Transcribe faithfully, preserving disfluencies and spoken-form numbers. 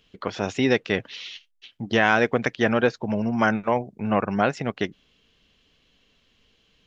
y cosas así, de que ya de cuenta que ya no eres como un humano normal, sino que